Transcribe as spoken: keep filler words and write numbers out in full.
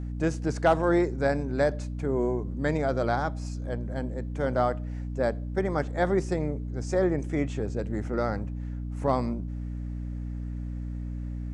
This discovery then led to many other labs, and, and it turned out that pretty much everything, the salient features that we've learned from